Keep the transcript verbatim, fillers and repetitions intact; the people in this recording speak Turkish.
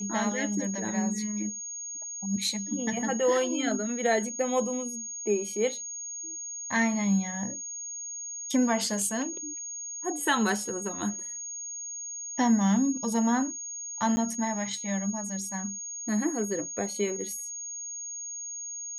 Aa, İddialıyımdır da gerçekten birazcık. mi? Olmuşum. İyi, hadi oynayalım. Birazcık da modumuz değişir. Aynen ya. Kim başlasın? Hadi sen başla o zaman. Tamam. O zaman anlatmaya başlıyorum hazırsan. Hı hı, hazırım. Başlayabiliriz.